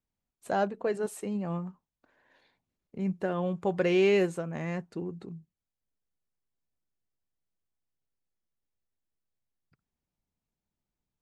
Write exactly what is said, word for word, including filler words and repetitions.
sabe? Coisa assim, ó. Então, pobreza, né? Tudo.